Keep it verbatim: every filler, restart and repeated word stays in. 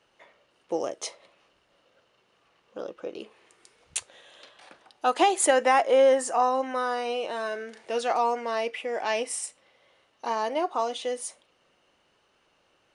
bullet. Really pretty. Okay, so that is all my, um, those are all my Pure Ice uh, nail polishes.